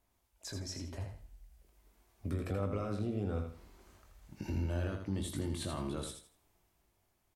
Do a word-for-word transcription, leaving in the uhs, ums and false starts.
Co myslíte? Pěkná bláznivina. Nerad myslím sám zas.